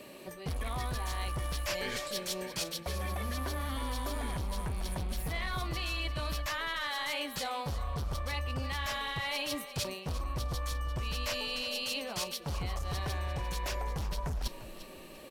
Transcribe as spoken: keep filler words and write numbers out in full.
Cause we're strong like H two O. Tell me those eyes don't recognize we belong together.